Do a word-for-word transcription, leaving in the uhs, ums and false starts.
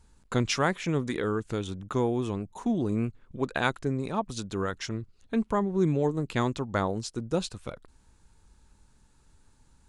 Contraction of the Earth as it goes on cooling would act in the opposite direction and probably more than counterbalance the dust effect.